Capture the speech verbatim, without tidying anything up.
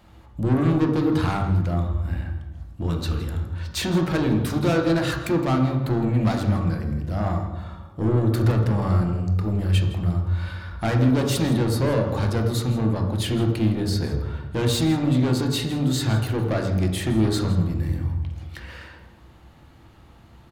모르는 것 빼고 다 압니다. 뭔 소리야. 칠십팔 년 두 달간의 학교 방역 도우미 마지막 날입니다. 오, 두 달 동안 도우미 하셨구나. 아이들과 친해져서 과자도 선물 받고 즐겁게 일했어요. 열심히 움직여서 체중도 사 킬로그램 빠진 게 최고의 선물이네요.